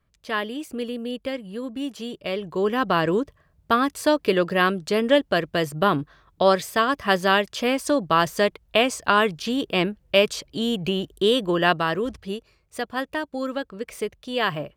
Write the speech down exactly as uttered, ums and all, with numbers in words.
चालीस millimetre you B G L गोला बारूद, पाँच सौ किलोग्राम जनरल परपज़ बम और सात हज़ार छह सौ बासठ S R G M H E D A गोला बारूद भी सफलतापूर्वक विकसित किया है।